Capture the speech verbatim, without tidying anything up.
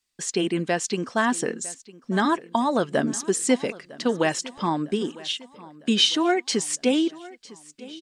estate investing classes, not all of them specific to West Palm Beach. Be sure to stay